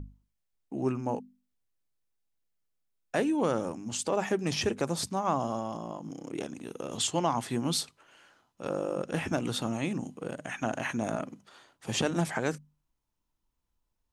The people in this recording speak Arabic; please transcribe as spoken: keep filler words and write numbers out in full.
والمو... ايوه، مصطلح ابن الشركة ده صناعة، يعني صنع في مصر. آه، احنا اللي صانعينه. آه، احنا احنا فشلنا في حاجات.